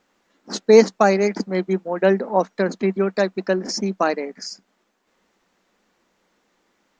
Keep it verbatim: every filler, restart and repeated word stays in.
Space pirates may be modeled after stereotypical sea pirates.